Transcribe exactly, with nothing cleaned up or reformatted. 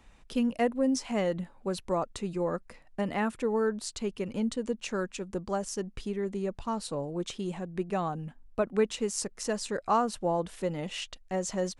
King Edwin's head was brought to York, and afterwards taken into the church of the blessed Peter the Apostle, which he had begun, but which his successor Oswald finished, as has